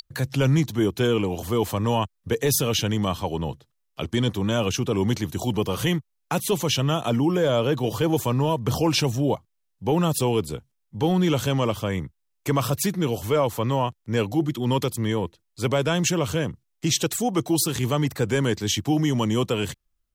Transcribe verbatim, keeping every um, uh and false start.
הקטלנית ביותר לרוכבי אופנוע בעשר השנים האחרונות. על פי נתוני הרשות הלאומית לבטיחות בדרכים, עד סוף השנה עלול להיהרג רוכב אופנוע בכל שבוע. בואו נעצור את זה. בואו נילחם על החיים. כמחצית מרוכבי האופנוע נהרגו בתאונות עצמיות. זה בידיים שלכם. השתתפו בקורס רכיבה מתקדמת לשיפור מיומנויות הרכיבה.